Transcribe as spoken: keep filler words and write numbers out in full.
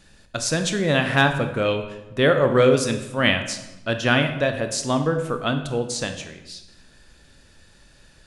A century and a half ago, there arose in France a giant that had slumbered for untold centuries.